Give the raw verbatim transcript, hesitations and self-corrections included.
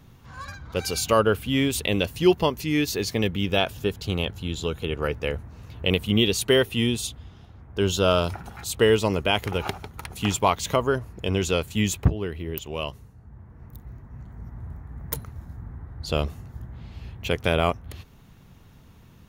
That's a starter fuse, and the fuel pump fuse is going to be that fifteen amp fuse located right there. And if you need a spare fuse, there's uh, spares on the back of the fuse box cover, and there's a fuse puller here as well. So check that out.